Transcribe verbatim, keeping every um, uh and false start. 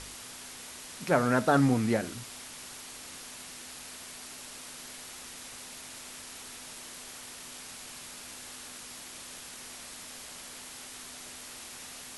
Claro, no era tan mundial.